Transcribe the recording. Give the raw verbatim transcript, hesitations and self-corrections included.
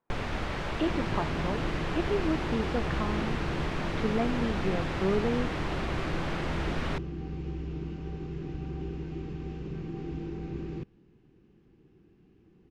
If it's possible, if you would be so kind to lend me your broolie.